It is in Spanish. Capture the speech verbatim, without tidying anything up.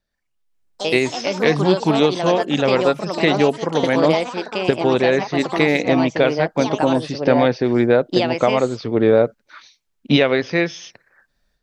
Es, Es, es muy es muy curioso y la verdad es que yo por lo menos te podría decir que en mi casa cuento con un sistema de seguridad, tengo cámaras de seguridad y a veces